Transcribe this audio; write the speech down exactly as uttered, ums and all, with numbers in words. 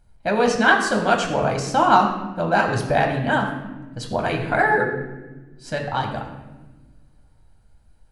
It was not so much what I saw, though that was bad enough, as what I heard, said Aiga.